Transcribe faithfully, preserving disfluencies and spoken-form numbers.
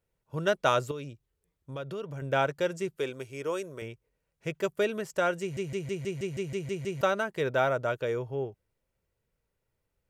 हुन ताज़ो ई मधुर भंडारकर जी film heroine में हिक फ़िल्म स्टार जी दोस्ताना किरदारु अदा कयो हो।